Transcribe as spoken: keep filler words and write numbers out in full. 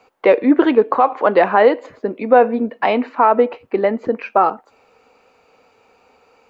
Der übrige Kopf und der Hals sind überwiegend einfarbig glänzend schwarz.